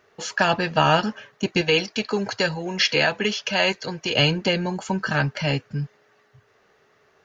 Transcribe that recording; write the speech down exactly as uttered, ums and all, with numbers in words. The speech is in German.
Aufgabe war die Bewältigung der hohen Sterblichkeit und die Eindämmung von Krankheiten.